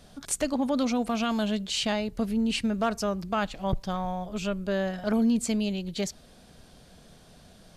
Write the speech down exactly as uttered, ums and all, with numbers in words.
Z tego powodu, że uważamy, że dzisiaj powinniśmy bardzo dbać o to, żeby rolnicy mieli gdzie